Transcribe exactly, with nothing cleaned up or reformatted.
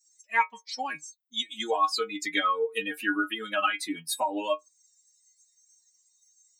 app of choice. You, you also need to go, and if you're reviewing on iTunes, follow up